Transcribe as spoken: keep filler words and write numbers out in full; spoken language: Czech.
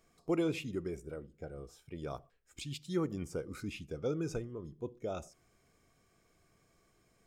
Po delší době zdraví Karel z Frýla. V příští hodince uslyšíte velmi zajímavý podcast